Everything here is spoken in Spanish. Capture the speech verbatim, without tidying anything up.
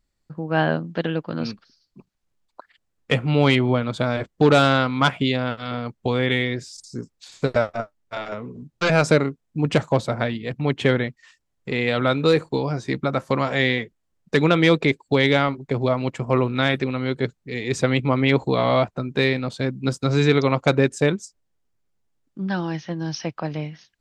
he jugado, pero lo Mm, conozco. Es muy bueno, o sea, es pura magia, poderes, o sea, puedes hacer muchas cosas ahí, es muy chévere. Eh, hablando de juegos así de plataforma, eh, tengo un amigo que juega, que jugaba mucho Hollow Knight, tengo un amigo que eh, ese mismo amigo jugaba bastante, no sé, no, no sé si lo conozcas, Dead Cells. No, ese no sé cuál es.